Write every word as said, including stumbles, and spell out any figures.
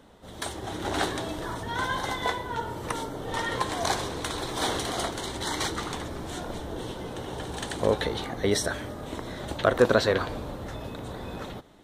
Ok, ahí está, parte trasera.